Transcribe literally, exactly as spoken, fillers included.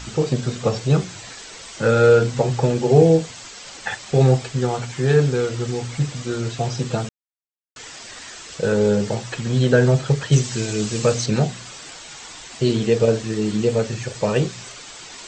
Donc si tout se passe bien. Euh, donc en gros, pour mon client actuel, je m'occupe de son site internet. Euh, donc lui, il a une entreprise de, de bâtiment et il est basé, il est basé sur Paris.